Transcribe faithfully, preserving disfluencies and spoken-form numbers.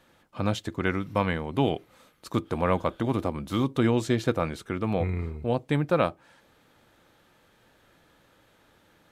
話してくれる場面をどう作ってもらうかってことを多分ずっと要請してたんですけれども、うん、終わってみたら